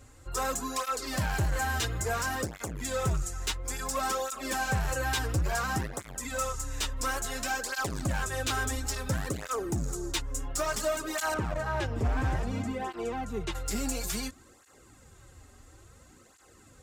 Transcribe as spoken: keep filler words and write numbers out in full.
Bagua biaran gaibio, miwa biaran gaibio. Majiga klapunya me mami jimenyo. Koso biaran gaibio. Ini si